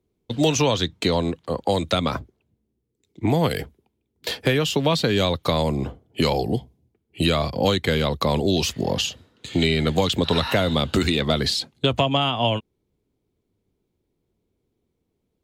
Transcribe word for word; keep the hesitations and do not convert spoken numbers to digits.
Mun suosikki on, on tämä. Moi. Hei, jos sun vasen jalka on joulu ja oikea jalka on uusi vuosi, niin voiko mä tulla käymään pyhien välissä? Jopa mä oon.